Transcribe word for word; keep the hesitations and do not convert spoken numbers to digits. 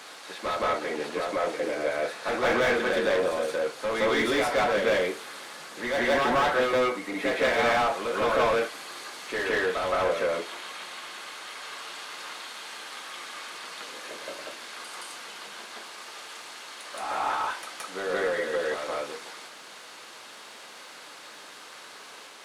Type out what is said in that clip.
Just my, my opinion, just my opinion, guys. I'm glad, I'm glad to put your name on it, so, so we, we at least got the date. If you got, you got your microscope, you can check, check it out, look, look on it. Cheers, Cheers Flower Chug. Ah, very, very, very pleasant.